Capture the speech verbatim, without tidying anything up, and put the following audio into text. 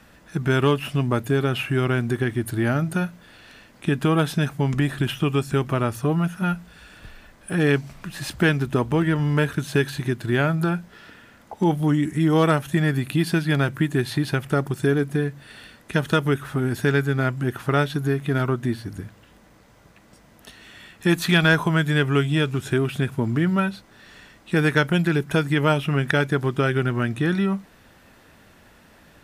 Εμπερώτησε τον πατέρα σου η ώρα έντεκα και τριάντα και τώρα στην εκπομπή Χριστό το Θεό παραθόμεθα ε, στις πέντε το απόγευμα μέχρι τις έξι και τριάντα, όπου η ώρα αυτή είναι δική σας για να πείτε εσείς αυτά που θέλετε και αυτά που θέλετε να εκφράσετε και να ρωτήσετε. Έτσι, για να έχουμε την ευλογία του Θεού στην εκπομπή μας, για δεκαπέντε λεπτά διαβάζουμε κάτι από το Άγιον Ευαγγέλιο